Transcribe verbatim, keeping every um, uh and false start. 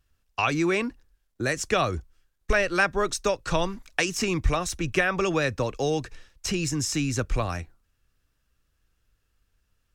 Are you in? Let's go. Play at ladbrokes dot com, eighteen plus, be gamble aware dot org, T's and C's apply.